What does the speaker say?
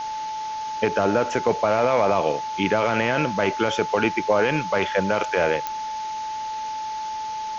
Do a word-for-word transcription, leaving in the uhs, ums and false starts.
Eta aldatzeko parada badago, iraganean bai klase politikoaren bai jendartearen.